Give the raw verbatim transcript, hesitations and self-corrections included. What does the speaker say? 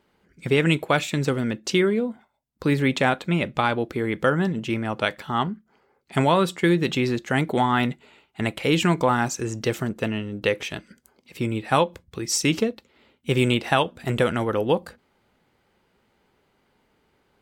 If you have any questions over the material, please reach out to me at bible period bourbon at gmail dot com. And while it's true that Jesus drank wine, an occasional glass is different than an addiction. If you need help, please seek it. If you need help and don't know where to look,